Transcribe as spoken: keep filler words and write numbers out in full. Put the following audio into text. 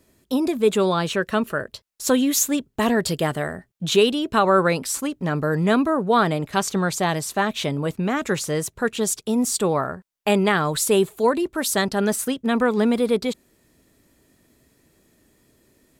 Individualize your comfort so you sleep better together. J D Power ranks Sleep Number number one in customer satisfaction with mattresses purchased in-store. And now save forty percent on the Sleep Number limited edition.